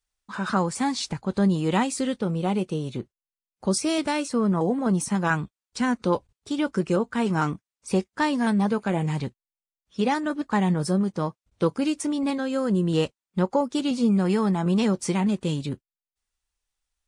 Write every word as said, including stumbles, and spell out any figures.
母を産したことに由来すると見られている。古生代層の主に砂岩、チャート、気力凝灰岩、石灰岩などからなる。平の部から望むと、独立峰のように見え、ノコギリ人のような峰を連ねている。